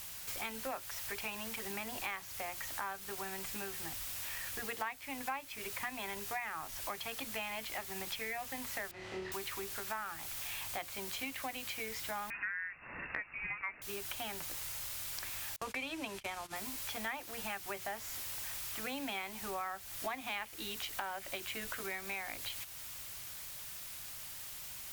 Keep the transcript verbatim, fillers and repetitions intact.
and books pertaining to the many aspects of the women's movement. We would like to invite you to come in and browse or take advantage of the materials and services which we provide. That's in two twenty-two Strong of Kansas. Well, good evening, gentlemen. Tonight we have with us three men who are one half each of a two-career marriage.